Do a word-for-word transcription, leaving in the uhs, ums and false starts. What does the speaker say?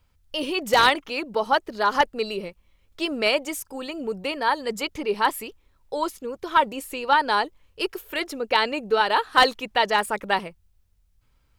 ਇਹ ਜਾਣ ਕੇ ਬਹੁਤ ਰਾਹਤ ਮਿਲੀ ਹੈ ਕੀ ਮੈਂ ਜਿਸ ਕੂਲਿੰਗ ਮੁੱਦੇ ਨਾਲ ਨਜਿੱਠ ਰਿਹਾ ਸੀ, ਉਸ ਨੂੰ ਤੁਹਾਡੀ ਸੇਵਾ ਨਾਲ ਇੱਕ ਫਰਿੱਜ ਮਕੈਨਿਕ ਦੁਆਰਾ ਹੱਲ ਕੀਤਾ ਜਾ ਸਕਦਾ ਹੈ।